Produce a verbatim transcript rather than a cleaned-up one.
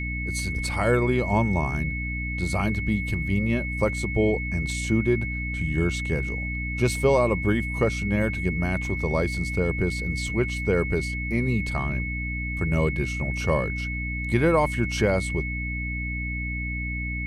It's entirely online, designed to be convenient, flexible, and suited to your schedule. Just fill out a brief questionnaire to get matched with a licensed therapist and switch therapists anytime for no additional charge. Get it off your chest with